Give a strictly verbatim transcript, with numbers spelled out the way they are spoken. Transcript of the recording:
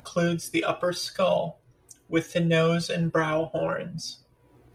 includes the upper skull, with the nose and brow horns.